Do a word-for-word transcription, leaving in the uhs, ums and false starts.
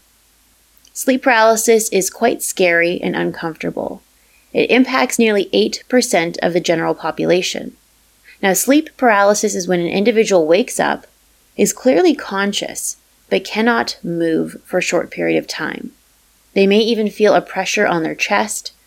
Sleep paralysis is quite scary and uncomfortable. It impacts nearly eight percent of the general population. Now, sleep paralysis is when an individual wakes up, is clearly conscious, but cannot move for a short period of time. They may even feel a pressure on their chest,